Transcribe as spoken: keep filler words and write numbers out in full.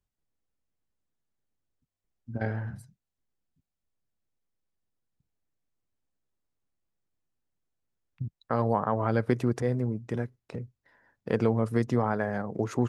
ده او او على فيديو تاني ويديلك اللي هو فيديو على وشوش